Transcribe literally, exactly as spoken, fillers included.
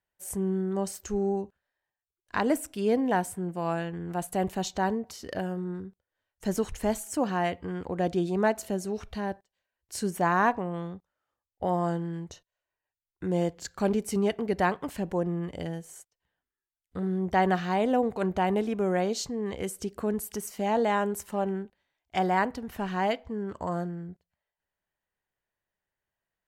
musst du alles gehen lassen wollen, was dein Verstand ähm, versucht festzuhalten oder dir jemals versucht hat zu sagen und mit konditionierten Gedanken verbunden ist. Deine Heilung und deine Liberation ist die Kunst des Verlernens von erlerntem Verhalten und